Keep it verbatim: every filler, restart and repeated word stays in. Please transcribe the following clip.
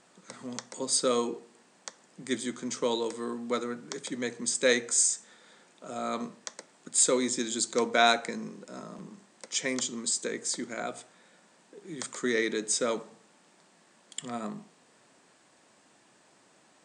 also gives you control over whether, if you make mistakes, um, it's so easy to just go back and um, change the mistakes you have, you've created. So um,